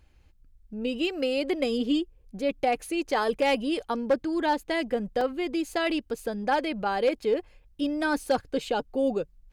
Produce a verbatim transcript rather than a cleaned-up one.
मिगी मेद नेईं ही जे टैक्सी चालकै गी अम्बत्तूर आस्तै गंतव्य दी साढ़ी पसंदा दे बारे च इन्ना सख्त शक्क होग।